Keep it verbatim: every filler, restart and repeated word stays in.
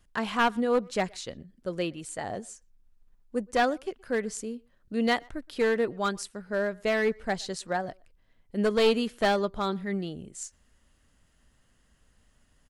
"I have no objection," the lady says. With delicate courtesy, Lunete procured at once for her a very precious relic, and the lady fell upon her knees.